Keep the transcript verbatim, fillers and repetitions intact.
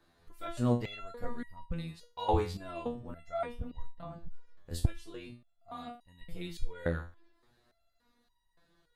Professional data recovery companies always know when a drive's been worked on, especially uh, in the case where